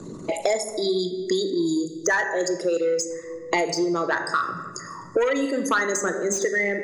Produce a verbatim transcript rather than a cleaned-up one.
S E B E dot educators at gmail dot com. Or you can find us on Instagram